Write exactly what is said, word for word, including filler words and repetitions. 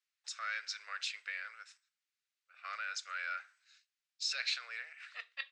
times in marching band with Hannah as my uh, section leader.